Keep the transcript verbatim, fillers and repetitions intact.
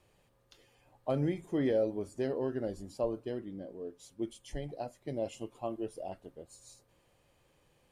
Henri Curiel was there organizing solidarity networks which trained African National Congress activists.